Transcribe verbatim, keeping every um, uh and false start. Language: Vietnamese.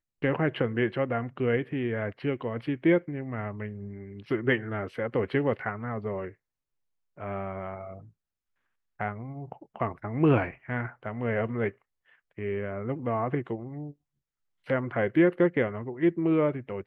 Kế hoạch chuẩn bị cho đám cưới thì à, chưa có chi tiết, nhưng mà mình dự định là sẽ tổ chức vào tháng nào rồi. Ờ, tháng khoảng tháng mười ha, tháng mười âm lịch. Thì à, lúc đó thì cũng xem thời tiết các kiểu nó cũng ít mưa thì tổ